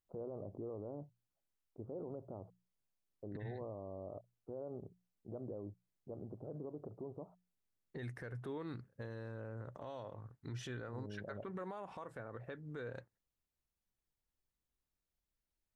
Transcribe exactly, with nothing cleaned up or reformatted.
فعلا اكيرا ده كفايه الاغنيه بتاعته اللي هو فعلا جامد قوي. جامد. انت بتحب طب الكرتون صح؟ الكرتون اه, آه مش هو مش مم، انا الكرتون بالمعنى الحرفي، انا بحب